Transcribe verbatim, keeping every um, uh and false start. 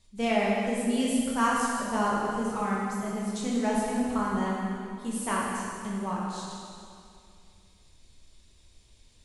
There, his knees clasped about with his arms and his chin resting upon them, he sat and watched.